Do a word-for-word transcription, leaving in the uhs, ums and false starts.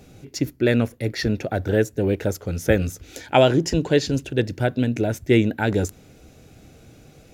active plan of action to address the workers' concerns. Our written questions to the department last year in August